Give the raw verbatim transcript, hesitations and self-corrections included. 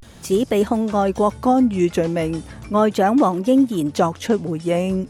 指被控外國干預罪名，外長黃英賢作出回應。